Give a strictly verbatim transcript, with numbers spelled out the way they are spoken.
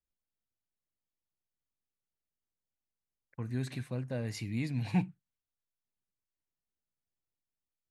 Por Dios, qué falta de civismo.